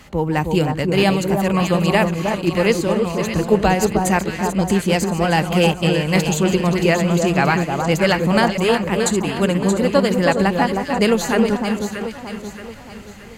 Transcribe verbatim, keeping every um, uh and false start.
población. Tendríamos que hacérnoslo mirar y por eso nos preocupa escuchar noticias como la que en estos últimos días nos llegaba desde la zona de Achuri, bueno, en concreto desde la Plaza de los Santos.